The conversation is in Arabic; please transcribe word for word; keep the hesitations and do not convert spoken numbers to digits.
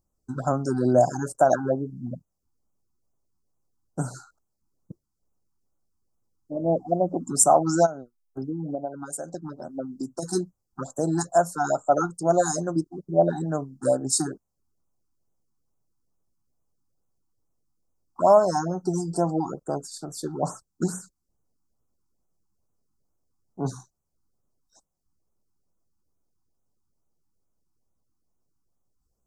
الحمد لله عرفت على قبل جدا. انا انا كنت بس عاوز اعمل ان انا لما سالتك ما كان بيتاكل، رحت قايل لا، فخرجت ولا انه بيتاكل ولا انه بيشرب. اه يعني ممكن يجي كده فوق كده تشرب شرب.